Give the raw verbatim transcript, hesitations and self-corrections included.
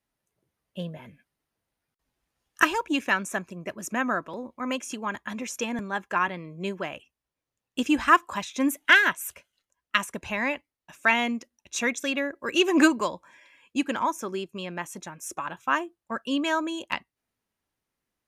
Amen. I hope you found something that was memorable or makes you want to understand and love God in a new way. If you have questions, ask. Ask a parent, a friend, a church leader, or even Google. You can also leave me a message on Spotify or email me at